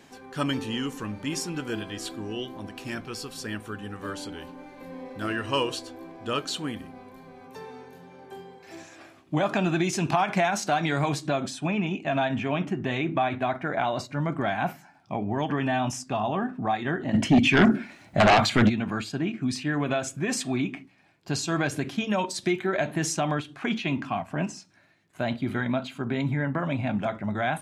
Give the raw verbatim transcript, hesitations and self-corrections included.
Coming to you from Beeson Divinity School on the campus of Samford University. Now your host, Doug Sweeney. Welcome to the Beeson Podcast. I'm your host, Doug Sweeney, and I'm joined today by Doctor Alister McGrath, a world-renowned scholar, writer, and teacher at Oxford University, who's here with us this week to serve as the keynote speaker at this summer's preaching conference. Thank you very much for being here in Birmingham, Doctor McGrath.